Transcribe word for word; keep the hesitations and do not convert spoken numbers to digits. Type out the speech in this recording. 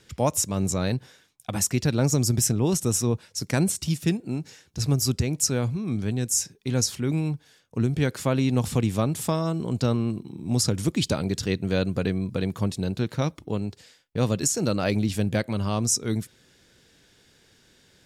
Sportsmann sein. Aber es geht halt langsam so ein bisschen los, dass so, so ganz tief hinten, dass man so denkt, so ja, hm, wenn jetzt Elas Flüggen Olympia-Quali noch vor die Wand fahren und dann muss halt wirklich da angetreten werden bei dem, bei dem Continental Cup und ja, was ist denn dann eigentlich, wenn Bergmann Harms irgendwie